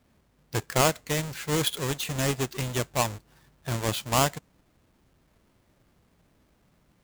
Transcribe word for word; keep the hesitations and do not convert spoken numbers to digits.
The card game first originated in Japan and was marketed